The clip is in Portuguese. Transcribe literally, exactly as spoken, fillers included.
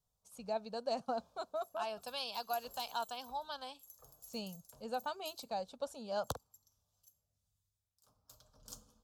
siga a vida dela. Ah, eu também. Agora ela tá, ela tá em Roma, né? Sim, exatamente, cara. Tipo assim, ela...